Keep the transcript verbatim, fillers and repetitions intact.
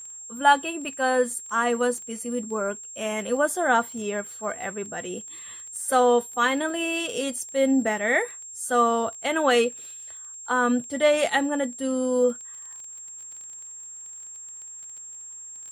vlogging because I was busy with work and it was a rough year for everybody. So finally it's been better. So anyway, um today I'm gonna do